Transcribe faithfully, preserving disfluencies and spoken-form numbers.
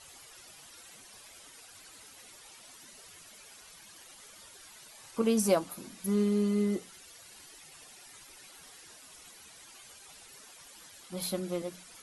Por exemplo, de... Deixa-me ver aqui.